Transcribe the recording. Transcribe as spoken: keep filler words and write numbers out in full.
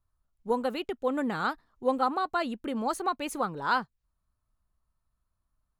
உங்க வீட்டு பொண்ணுன்னா உங்க அம்மா அப்பா இப்படி மோசமா பேசுவாங்களா?